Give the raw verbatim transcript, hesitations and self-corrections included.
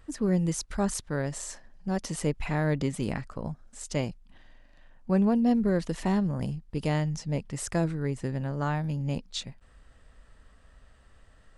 As we're in this prosperous, not to say paradisiacal, state, when one member of the family began to make discoveries of an alarming nature.